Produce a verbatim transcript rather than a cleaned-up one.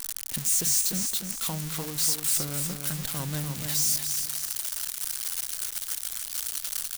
consistent, concourse, firm and harmonious.